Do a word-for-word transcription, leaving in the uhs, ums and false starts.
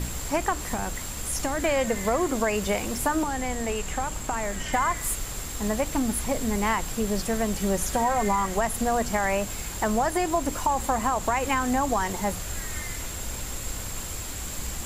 Pickup truck started road raging. Someone in the truck fired shots, and the victim was hit in the neck. He was driven to a store along West Military and was able to call for help. Right now, no one has